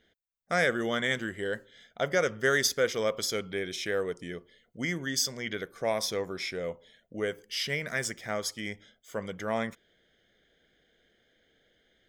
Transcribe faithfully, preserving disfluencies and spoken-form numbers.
Hi everyone, Andrew here. I've got a very special episode today to share with you. We recently did a crossover show with Shane Isakowski from the Drawing